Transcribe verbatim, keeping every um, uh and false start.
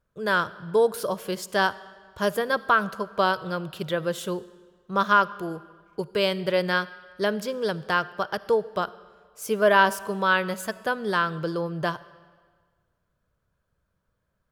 ꯅ ꯕꯣꯛꯁ ꯑꯣꯐꯤꯁꯇ ꯐꯖꯅ ꯄꯥꯡꯊꯣꯛꯄ ꯉꯝꯈꯤꯗ꯭ꯔꯕꯁꯨ, ꯃꯍꯥꯛꯄꯨ ꯎꯄꯦꯟꯗ꯭ꯔꯅ ꯂꯝꯖꯤꯡ ꯂꯝꯇꯥꯛꯄ ꯑꯇꯣꯞꯄ ꯁꯤꯕꯔꯥꯖꯀꯨꯃꯥꯔꯅ ꯁꯛꯇꯝ ꯂꯥꯡꯕ ꯂꯣꯝꯗ